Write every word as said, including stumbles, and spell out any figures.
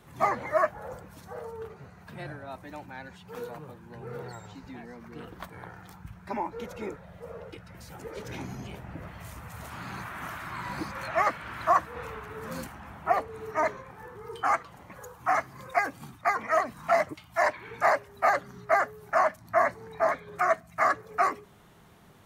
Head her up. It don't matter if she comes off of a little bit. She's doing real good. Come on, get scared. Get scared. Get scared.